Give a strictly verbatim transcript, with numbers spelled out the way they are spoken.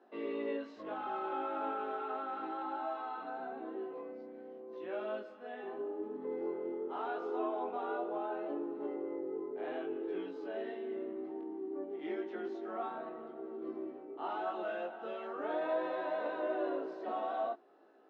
Just then I saw my wife, and to save future strife I let the rest of